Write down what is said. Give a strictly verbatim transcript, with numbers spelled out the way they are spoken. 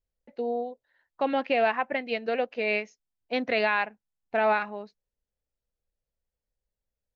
tú como que vas aprendiendo lo que es entregar trabajos.